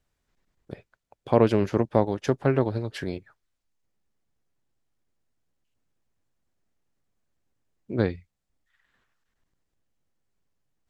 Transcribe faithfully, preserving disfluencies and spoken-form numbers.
네. 바로 좀 졸업하고 취업하려고 생각 중이에요. 네.